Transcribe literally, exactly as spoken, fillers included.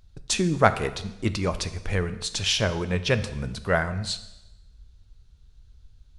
a too ragged and idiotic appearance to show in a gentleman's grounds.